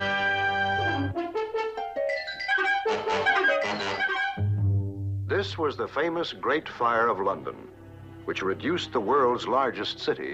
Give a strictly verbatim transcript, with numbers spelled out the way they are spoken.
This was the famous Great Fire of London, which reduced the world's largest city